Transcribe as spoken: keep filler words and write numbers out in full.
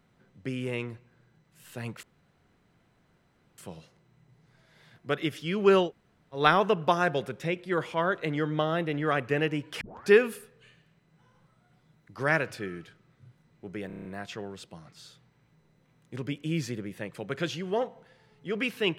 being thankful. But if you will allow the Bible to take your heart and your mind and your identity captive, gratitude will be a natural response. It'll be easy to be thankful because you won't, you'll be thinking